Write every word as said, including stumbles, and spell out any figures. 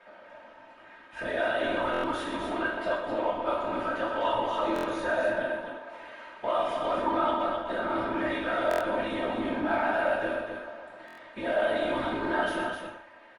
فيا أيها المسلمون اتقوا ربكم فتقواه خير الزاد وأفضل ما قدمه العباد ليوم المعاد. يا أيها الناس